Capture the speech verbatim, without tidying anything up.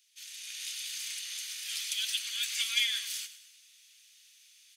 got the front tire.